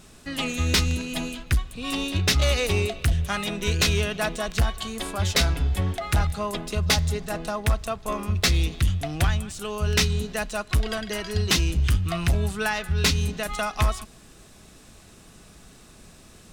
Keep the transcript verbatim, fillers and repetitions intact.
And in the ear that a Jackie fashion. Knock out your body that a water pumpy. Wine slowly that a cool and deadly. Move lively that a awesome.